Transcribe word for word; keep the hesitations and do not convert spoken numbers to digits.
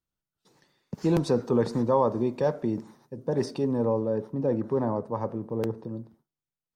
Ilmselt tuleks nüüd avada kõik äpid, et päris kindel olla, et midagi põnevat vahepeal pole juhtunud.